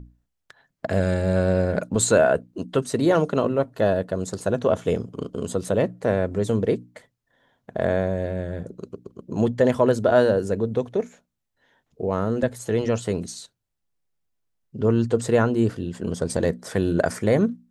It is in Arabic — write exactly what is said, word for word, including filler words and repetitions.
أه بص، التوب ثلاثة انا ممكن اقول لك ك- كمسلسلات وافلام. مسلسلات بريزون بريك، أه مود تاني خالص بقى ذا جود دكتور، وعندك سترينجر سينجز. دول التوب ثلاثة عندي في ال- في المسلسلات. في الافلام